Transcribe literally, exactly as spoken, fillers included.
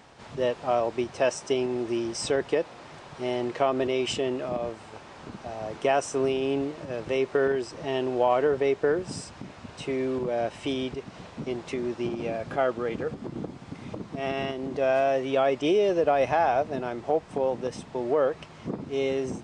that I'll be testing the circuit and combination of uh, gasoline uh, vapors and water vapors to uh, feed into the uh, carburetor. And uh, the idea that I have, and I'm hopeful this will work, is